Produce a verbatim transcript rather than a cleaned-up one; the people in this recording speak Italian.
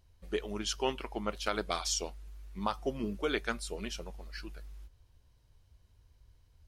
Ebbe un riscontro commerciale basso, ma comunque le canzoni sono conosciute.